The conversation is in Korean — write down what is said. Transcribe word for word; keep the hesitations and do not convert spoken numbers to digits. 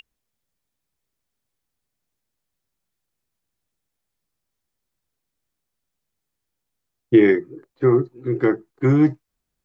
예, 저, 그러니까 그